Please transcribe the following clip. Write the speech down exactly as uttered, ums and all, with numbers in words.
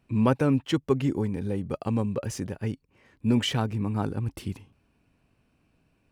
ꯃꯇꯝ ꯆꯨꯞꯄꯒꯤ ꯑꯣꯏꯅ ꯂꯩꯕ ꯑꯃꯝꯕ ꯑꯁꯤꯗ ꯑꯩ ꯅꯨꯡꯁꯥꯒꯤ ꯃꯉꯥꯜ ꯑꯃ ꯊꯤꯔꯤ꯫